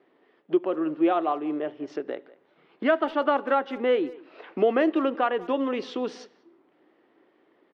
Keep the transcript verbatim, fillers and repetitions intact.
după rânduiala lui Melchisedec. Iată așadar, dragii mei, momentul în care Domnul Iisus